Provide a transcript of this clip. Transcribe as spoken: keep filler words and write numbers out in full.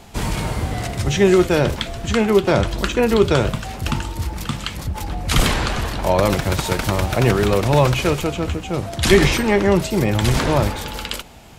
What you gonna do with that? What you gonna do with that? What you gonna do with that? Oh, that would be kind of sick, huh? I need to reload. Hold on, chill, chill, chill, chill, chill. Dude, you're shooting at your own teammate, homie. Relax.